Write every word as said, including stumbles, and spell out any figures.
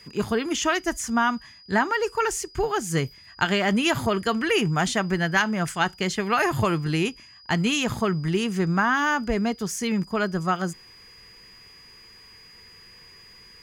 יכולים לשאול את עצמם, למה לי כל הסיפור הזה? הרי אני יכול גם בלי, מה שהבן אדם מהפרעת קשב לא יכול בלי, אני יכול בלי, ומה באמת עושים עם כל הדבר הזה?